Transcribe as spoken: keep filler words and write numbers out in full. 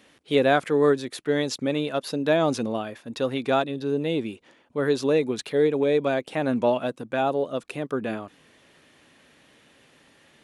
He had afterwards experienced many ups and downs in life until he got into the Navy, where his leg was carried away by a cannonball at the Battle of Camperdown.